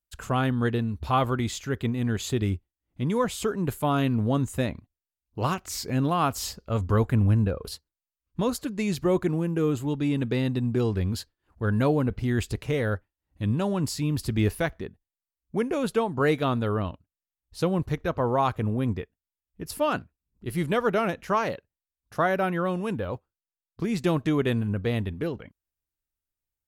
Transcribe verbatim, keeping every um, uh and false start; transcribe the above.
crime-ridden, poverty-stricken inner city, and you are certain to find one thing: lots and lots of broken windows. Most of these broken windows will be in abandoned buildings where no one appears to care and no one seems to be affected. Windows don't break on their own. Someone picked up a rock and winged it. It's fun. If you've never done it, try it. Try it on your own window. Please don't do it in an abandoned building.